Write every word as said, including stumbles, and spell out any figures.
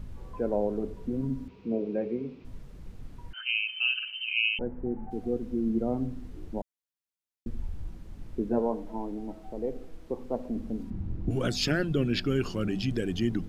جلالالدین مولوی رئیس بزرگ ایران به زبان‌های مختلف صحبت می‌کنیم. او از چند دانشگاه خارجی درجه دکترا